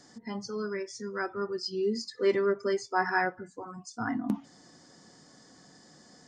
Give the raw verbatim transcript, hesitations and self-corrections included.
Pencil eraser rubber was used, later replaced by higher performance vinyl.